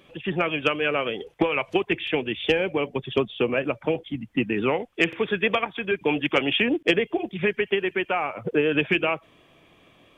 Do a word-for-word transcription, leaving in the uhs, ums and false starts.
Les fils n'arrivent jamais à la réunion. Pour la protection des chiens, pour la protection du sommeil, la tranquillité des gens. Il faut se débarrasser d'eux, comme dit Michel, et des cons qui fait péter des pétards, des fédats.